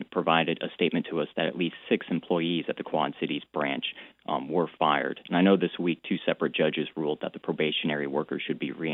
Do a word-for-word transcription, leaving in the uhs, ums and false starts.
provided a statement to us that at least six employees at the Quad Cities branch um, were fired. And I know this week two separate judges ruled that the probationary workers should be re